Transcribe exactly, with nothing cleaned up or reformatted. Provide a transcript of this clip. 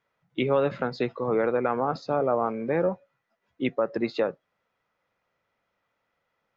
Hijo de Francisco Javier de la Maza Lavandero y Patricia Ch.